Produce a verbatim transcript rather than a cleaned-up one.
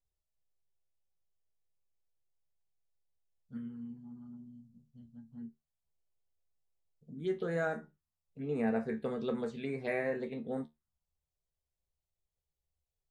हम्म, ये तो यार नहीं आ रहा फिर तो, मतलब मछली है लेकिन कौन।